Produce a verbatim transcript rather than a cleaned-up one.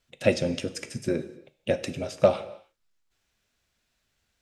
体調に気をつけつつやっていきますか。